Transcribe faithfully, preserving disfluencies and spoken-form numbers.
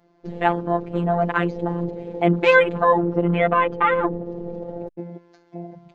found a volcano in Iceland, and buried homes in a nearby town.